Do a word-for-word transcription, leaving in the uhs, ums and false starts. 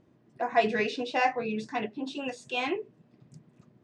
a hydration check where you're just kind of pinching the skin.